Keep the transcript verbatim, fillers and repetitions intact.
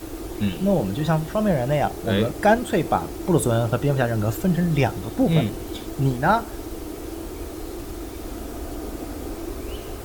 嗯，那我们就像双面人那样，我们干脆把布鲁斯·韦恩和蝙蝠侠人格分成两个部分。嗯、你呢？